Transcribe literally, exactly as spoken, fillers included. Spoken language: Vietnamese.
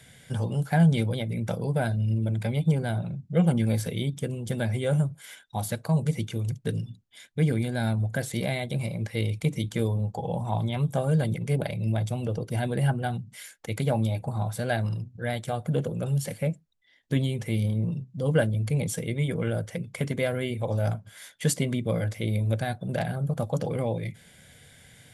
ảnh hưởng khá là nhiều bởi nhạc điện tử, và mình cảm giác như là rất là nhiều nghệ sĩ trên trên toàn thế giới hơn, họ sẽ có một cái thị trường nhất định. Ví dụ như là một ca sĩ A chẳng hạn, thì cái thị trường của họ nhắm tới là những cái bạn mà trong độ tuổi từ hai mươi đến hai mươi lăm, thì cái dòng nhạc của họ sẽ làm ra cho cái đối tượng đó nó sẽ khác. Tuy nhiên thì đối với là những cái nghệ sĩ ví dụ là Katy Perry hoặc là Justin Bieber thì người ta cũng đã bắt đầu có tuổi rồi.